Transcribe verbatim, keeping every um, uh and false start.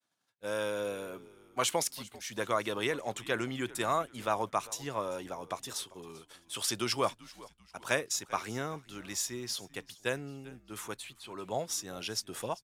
Heu, moi je pense qu'il je suis d'accord avec Gabriel, en tout cas le milieu de terrain, il va repartir, heu, il va repartir sur, heu, sur ces deux joueurs. Après, c'est pas rien de laisser son capitaine deux fois de suite sur le banc, c'est un geste fort.